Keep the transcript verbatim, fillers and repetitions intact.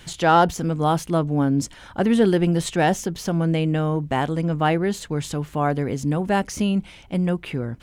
jobs, some have lost loved ones. Others are living the stress of someone they know battling a virus where so far there is no vaccine and no cure.